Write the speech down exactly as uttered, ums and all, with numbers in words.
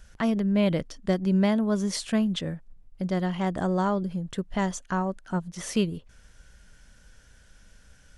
I admitted that the man was a stranger and that I had allowed him to pass out of the city.